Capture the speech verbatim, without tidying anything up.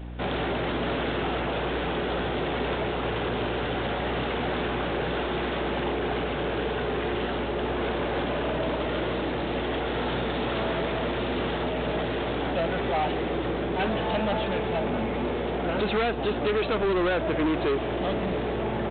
I'm, I'm not sure if I... Just rest, just give yourself a little rest if you need to. Okay.